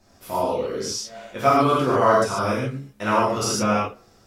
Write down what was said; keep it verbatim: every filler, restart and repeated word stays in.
followers. If I'm going through a hard time and I want to post about